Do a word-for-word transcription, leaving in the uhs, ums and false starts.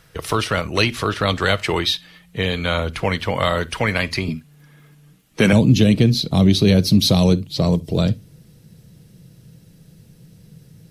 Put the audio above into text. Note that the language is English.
a first round, late first round draft choice in uh, twenty nineteen. Then Elgton Jenkins obviously had some solid, solid play.